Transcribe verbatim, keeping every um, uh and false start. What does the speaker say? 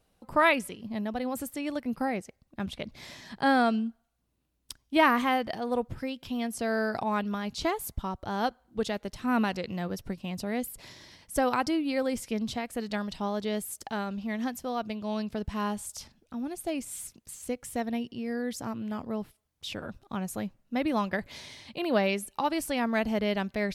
crazy, and nobody wants to see you looking crazy. I'm just kidding. Um, yeah, I had a little pre-cancer on my chest pop up, which at the time I didn't know was precancerous. So I do yearly skin checks at a dermatologist um, here in Huntsville. I've been going for the past, I want to say six, seven, eight years. I'm not real sure, honestly, maybe longer. Anyways, obviously I'm redheaded. I'm fair